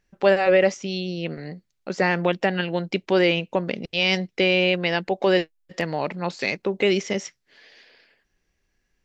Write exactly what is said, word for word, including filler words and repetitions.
pueda haber así, mm, o sea, envuelta en algún tipo de inconveniente, me da un poco de temor, no sé, ¿tú qué dices?